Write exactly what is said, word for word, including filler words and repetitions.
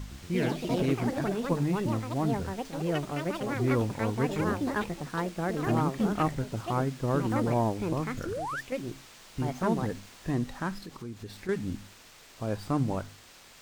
Here, gave an exclamation of wonder. View or ritual. View or ritual. Looking up at the high garden wall. Looking up at the high garden wall above her. He felt it fantastically bestridden by a somewhat